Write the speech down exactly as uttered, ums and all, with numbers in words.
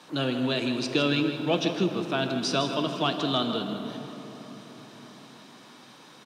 Knowing where he was going, Roger Cooper found himself on a flight to London.